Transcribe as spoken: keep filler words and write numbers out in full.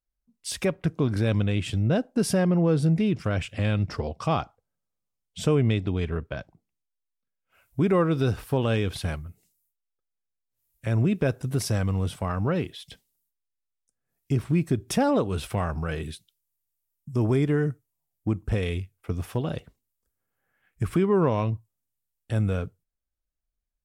skeptical examination that the salmon was indeed fresh and troll caught. So we made the waiter a bet. We'd order the fillet of salmon, and we bet that the salmon was farm-raised. If we could tell it was farm-raised, the waiter would pay for the fillet. If we were wrong, and the